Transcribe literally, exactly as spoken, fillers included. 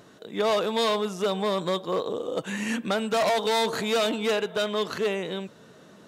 یا امام زمان آقا من دا آقا خیان گردن و خیم